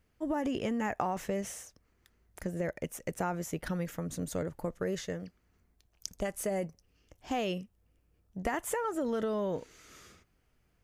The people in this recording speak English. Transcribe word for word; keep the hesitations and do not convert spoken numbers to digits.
nobody in that office, because there it's it's obviously coming from some sort of corporation, that said, hey, that sounds a little